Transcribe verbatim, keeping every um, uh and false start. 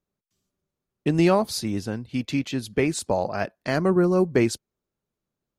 In the off-season, he teaches baseball at Amarillo Baseball.